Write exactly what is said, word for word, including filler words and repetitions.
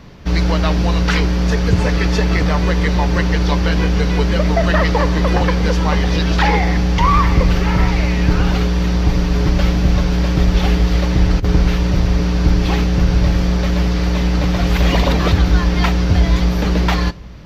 What I wanna do. Take a second, check it. I reckon my records are better than whatever record you recorded. That's why your shit is true.